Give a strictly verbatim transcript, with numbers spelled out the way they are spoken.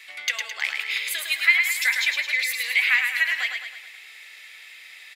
dough-like. So if you kind of stretch it with your spoon, it has kind of like